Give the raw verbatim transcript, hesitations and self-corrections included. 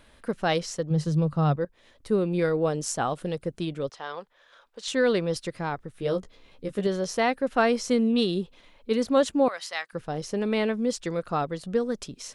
"Sacrifice," said Missus Micawber, "to immure one's self in a cathedral town. But surely, Mister Copperfield, if it is a sacrifice in me, it is much more a sacrifice in a man of Mister Micawber's abilities."